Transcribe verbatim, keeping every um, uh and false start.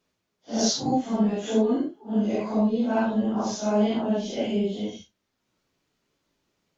Das Buch von Newton und der Kommi waren in Australien aber nicht erhältlich.